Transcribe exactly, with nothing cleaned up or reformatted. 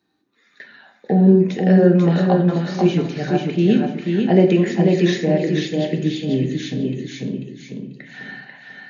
Und äh, mache auch noch Psychotherapie, allerdings nicht so schwergewichtig wie die chinesische Medizin.